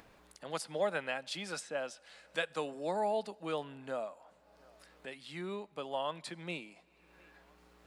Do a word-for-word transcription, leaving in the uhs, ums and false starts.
And what's more than that, Jesus says that the world will know that you belong to me